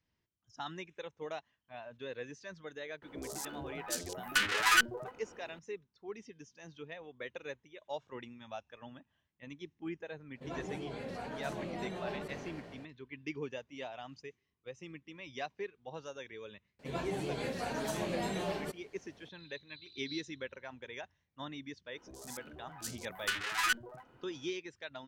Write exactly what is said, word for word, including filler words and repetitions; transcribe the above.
सामने की तरफ थोड़ा जो है रेजिस्टेंस बढ़ जाएगा क्योंकि मिट्टी जमा हो रही है टायर के सामने, तो इस कारण से थोड़ी सी डिस्टेंस जो है वो बेटर रहती है ऑफ रोडिंग में बात कर रहा हूँ मैं, यानी कि पूरी तरह से मिट्टी जैसे कि आप मिट्टी देख पा रहे हैं ऐसी मिट्टी में जो कि डिग हो जाती है आराम से, वैसी मिट्टी में, या फिर बहुत ज़्यादा ग्रेवल है। मिट्टी इस सिचुएशन में डेफिनेटली एबीएस ही बेटर काम करेगा, नॉन एबीएस बाइक्स इतने बेटर काम नहीं कर पाएगी। तो ये एक इसका डाउन